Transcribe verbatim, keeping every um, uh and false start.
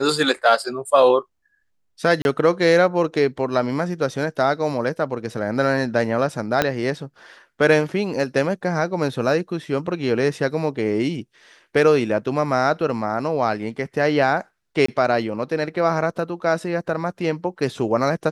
Eso sí le estaba haciendo un favor. O sea, yo creo que era porque por la misma situación estaba como molesta porque se le habían da- dañado las sandalias y eso. Pero en fin, el tema es que ajá, comenzó la discusión porque yo le decía como que, "Ey, pero dile a tu mamá, a tu hermano o a alguien que esté allá que para yo no tener que bajar hasta tu casa y gastar más tiempo, que suban a la estación